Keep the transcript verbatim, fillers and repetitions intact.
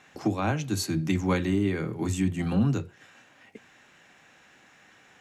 courage de se dévoiler euh, aux yeux du monde.